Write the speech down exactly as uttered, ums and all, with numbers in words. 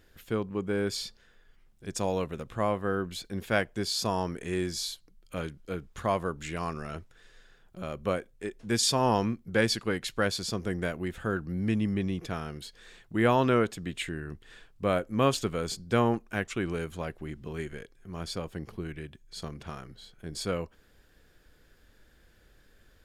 filled with this. It's all over the Proverbs. In fact, this psalm is a, a proverb genre. Uh, but it, this psalm basically expresses something that we've heard many, many times. We all know it to be true, but most of us don't actually live like we believe it, myself included sometimes. And so